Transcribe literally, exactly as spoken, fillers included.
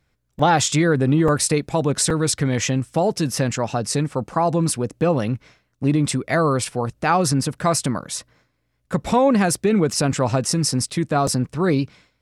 Last year, the New York State Public Service Commission faulted Central Hudson for problems with billing, leading to errors for thousands of customers. Capone has been with Central Hudson since two thousand three,